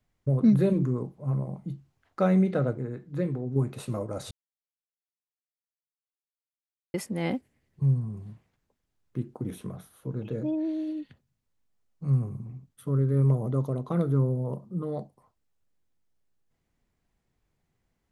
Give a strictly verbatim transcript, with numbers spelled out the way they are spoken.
もううん。全部、あの、一回見ただけで全部覚えてしまうらしい。ですね。うん、びっくりします。それで、えー、うん、それでまあ、だから彼女の